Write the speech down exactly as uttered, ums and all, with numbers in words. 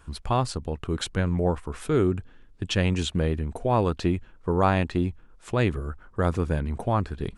it's possible to expend more for food, the change is made in quality, variety, flavor, rather than in quantity.